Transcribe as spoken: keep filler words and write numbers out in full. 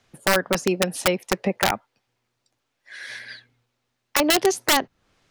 before it was even safe to pick up. I noticed that